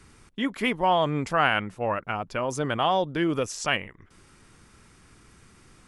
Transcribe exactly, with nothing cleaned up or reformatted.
You keep on trying for it, I tells him, and I'll do the same.